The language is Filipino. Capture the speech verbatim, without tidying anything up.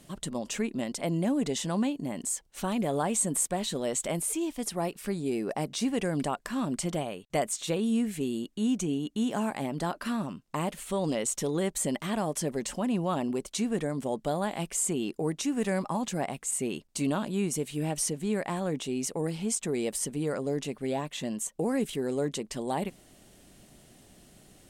optimal treatment, and no additional maintenance. Find a licensed specialist and see if it's right for you at Juvederm dot com today. That's J U V E D E R M dot com. Add fullness to lips in adults over twenty-one with Juvederm Volbella X C or Juvederm Ultra X C. Do not use if you have severe allergies or a history of severe allergic reactions, or if you're allergic to light.